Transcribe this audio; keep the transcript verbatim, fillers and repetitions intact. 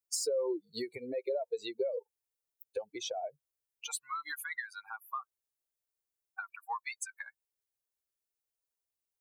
So you can make it up as you go. Don't be shy. Just move your fingers and have fun. After four beats, okay?